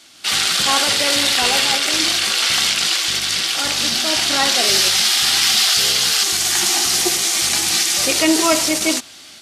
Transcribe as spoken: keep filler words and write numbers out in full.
सादा तेल में काला डाल देंगे और इसको फ्राई करेंगे। चिकन को अच्छे से